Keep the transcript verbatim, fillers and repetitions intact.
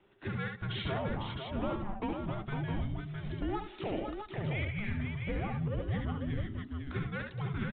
Connect the show. Over the news. Sports talk. Connect with it.